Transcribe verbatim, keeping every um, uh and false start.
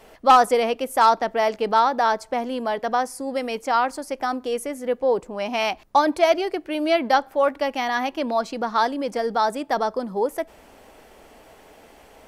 वाज़ेह रहे कि सात अप्रैल के बाद आज पहली मर्तबा सूबे में चार सौ से कम केसेस रिपोर्ट हुए हैं। ओंटारियो के प्रीमियर डग फोर्ड का कहना है कि मौशी बहाली में जल्दबाजी तबाहकुन हो सकती